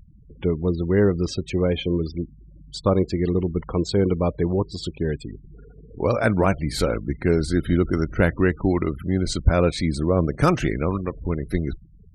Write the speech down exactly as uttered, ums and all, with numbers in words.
was aware of the situation, was starting to get a little bit concerned about their water security. Well, and rightly so, because if you look at the track record of municipalities around the country, and I'm not pointing fingers